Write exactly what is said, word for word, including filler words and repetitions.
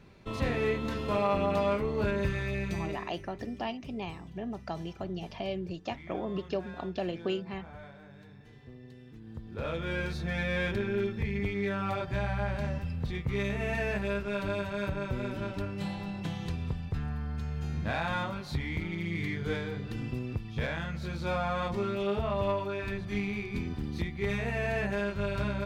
Ngồi lại coi tính toán thế nào. Nếu mà cần đi coi nhà thêm thì chắc rủ ông đi chung, ông cho lời khuyên ha. Love is here to be our guide together. Now it's even. Chances are we'll always be together.